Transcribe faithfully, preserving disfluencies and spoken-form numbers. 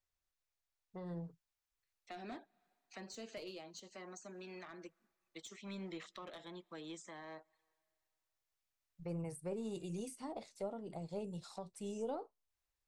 امم. فاهمة؟ فانت شايفة ايه؟ يعني شايفة مثلا مين عندك، بتشوفي مين بيختار اغاني كويسة؟ بالنسبة لي إليسا اختيار الأغاني خطيرة.